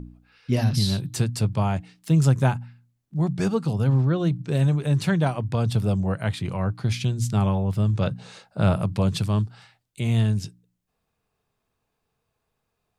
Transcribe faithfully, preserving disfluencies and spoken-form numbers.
Yes. You know, to, to buy things like that were biblical. They were really, and it, and it turned out a bunch of them were actually are Christians, not all of them, but uh, a bunch of them. And